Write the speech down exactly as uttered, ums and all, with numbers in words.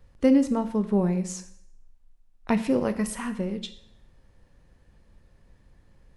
Then his muffled voice, "I feel like a savage."